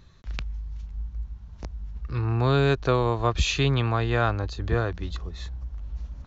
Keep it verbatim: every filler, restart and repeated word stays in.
мы это вообще не моя на тебя обиделась